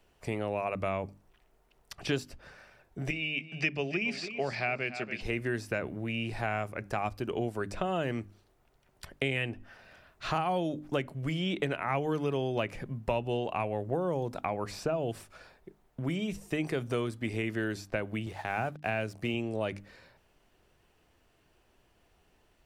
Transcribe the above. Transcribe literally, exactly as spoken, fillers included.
talking a lot about just the the beliefs or habits or behaviors that we have adopted over time, and how like we in our little like bubble, our world, ourself, we think of those behaviors that we have as being like